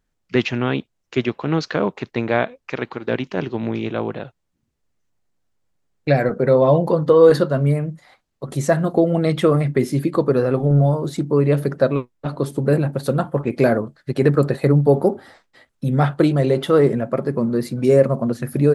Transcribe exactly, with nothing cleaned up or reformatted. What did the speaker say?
De hecho, no hay que yo conozca o que tenga que recuerde ahorita algo muy elaborado. Claro, pero aún con todo eso también, o quizás no con un hecho en específico, pero de algún modo sí podría afectar las costumbres de las personas, porque claro, se quiere proteger un poco y más prima el hecho de en la parte cuando es invierno, cuando hace frío,